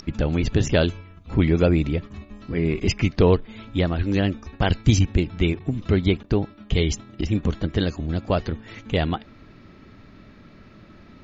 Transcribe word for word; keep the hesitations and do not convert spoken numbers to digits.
invitado muy especial, Julio Gaviria, eh, escritor y además un gran partícipe de un proyecto que es, es importante en la Comuna cuatro, que llama